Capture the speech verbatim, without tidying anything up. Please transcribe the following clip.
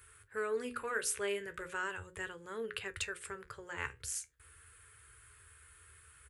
Her only course lay in the bravado that alone kept her from collapse.